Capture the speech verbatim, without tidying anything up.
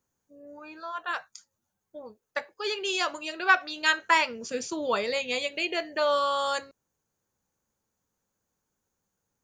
อุ้ยรอดอ่ะโอ้แต่ก็ยังดีอ่ะมึงยังได้แบบมีงานแต่งสวยๆอะไรเงี้ยยังได้เดินเดิน